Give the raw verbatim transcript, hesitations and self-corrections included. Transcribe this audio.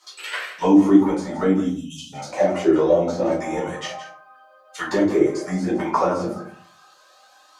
Low-frequency radio is captured alongside the image. For decades, these have been classified